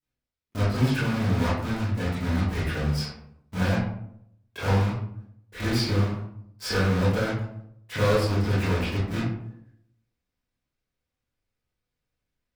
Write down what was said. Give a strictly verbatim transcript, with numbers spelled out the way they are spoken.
Now please join me in welcoming and thanking our new patrons: Matt, Tony, Pierce Yoke, Sarah Novak, Charles Luther George Higby,